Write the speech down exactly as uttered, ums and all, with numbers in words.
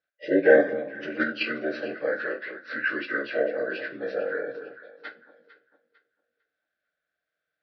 Hold on, the lead single from the project features dancehall artist Mahara.